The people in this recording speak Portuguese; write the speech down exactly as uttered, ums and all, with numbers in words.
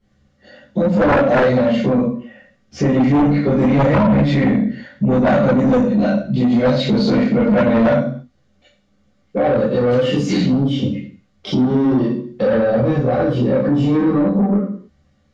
Quando foi lá atrás, achou, se ele viu que poderia realmente mudar a vida de diversas pessoas para melhor? Cara, eu acho o seguinte, que é, a verdade é que o dinheiro não cura